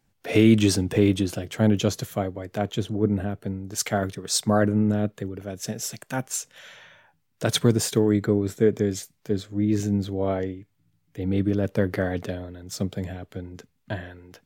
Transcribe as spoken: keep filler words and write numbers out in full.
pages and pages, like trying to justify why that just wouldn't happen. This character was smarter than that. They would have had sense. Like that's that's where the story goes. There, there's there's reasons why they maybe let their guard down and something happened, and